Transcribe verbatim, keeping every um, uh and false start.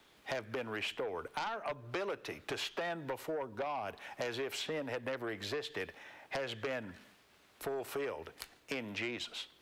have been restored. Our ability to stand before God as if sin had never existed has been fulfilled in Jesus.